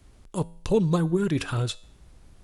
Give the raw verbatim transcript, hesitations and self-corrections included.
Upon my word it has.